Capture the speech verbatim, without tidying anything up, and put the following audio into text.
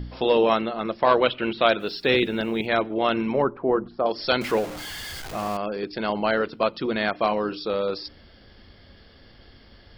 flow on the, on the far western side of the state, and then we have one more towards south central. Uh, it's in Elmira. It's about two and a half hours uh,